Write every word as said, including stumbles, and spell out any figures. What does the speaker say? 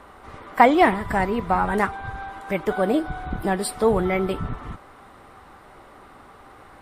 కళ్యాణకారి భావన పెట్టుకొని నడుస్తూ ఉండండి.